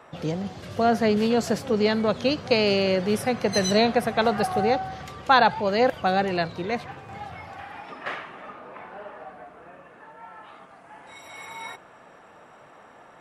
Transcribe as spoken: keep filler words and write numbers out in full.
Tiene. Pues hay niños estudiando aquí que dicen que tendrían que sacarlos de estudiar para poder pagar el alquiler.